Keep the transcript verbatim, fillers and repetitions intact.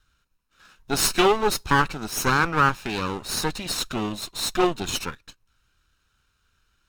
The school was part of the San Rafael City Schools school district.